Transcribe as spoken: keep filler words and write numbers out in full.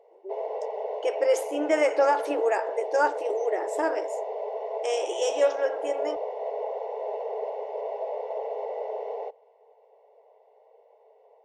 que prescinde de toda figura, de toda figura, ¿sabes? Eh, y ellos lo entienden.